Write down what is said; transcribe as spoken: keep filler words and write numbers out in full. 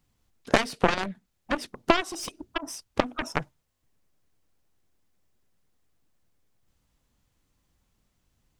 É spoiler. É spo- Passa sim, passa. Pode passar.